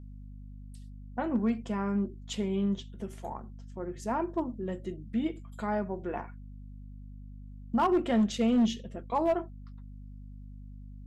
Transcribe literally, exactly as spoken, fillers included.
And we can change the font. For example, let it be Kaiwa black. Now we can change the color